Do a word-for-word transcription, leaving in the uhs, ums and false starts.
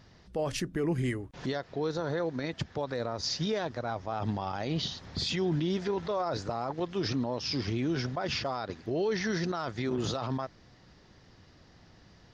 transporte pelo rio. E a coisa realmente poderá se agravar mais se o nível das águas dos nossos rios baixarem. Hoje os navios armados